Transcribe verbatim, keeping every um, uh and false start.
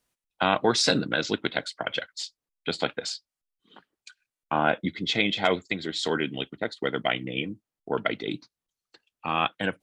uh, or send them as Liquitex projects, just like this. Uh, you can change how things are sorted in Liquitex, whether by name or by date. Uh, and of